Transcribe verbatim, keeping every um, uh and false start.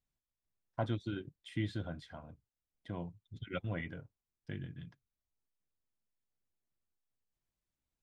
它就是趋势很强，就就是人为的。对对对对。